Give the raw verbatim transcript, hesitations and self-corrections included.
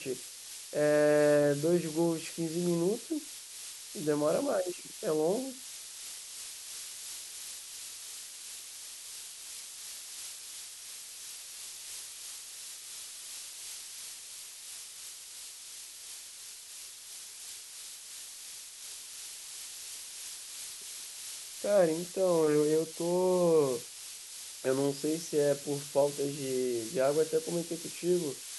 É, dois gols, quinze minutos. Demora mais. É longo. Cara, então, eu, eu tô. Eu não sei se é por falta de, de água, até comentei contigo.